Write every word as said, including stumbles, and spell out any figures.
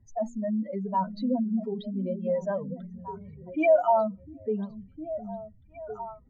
specimen is about two hundred forty million years old. Here are the